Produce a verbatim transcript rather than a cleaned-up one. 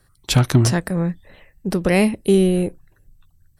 Чакаме. Чакаме. Добре, и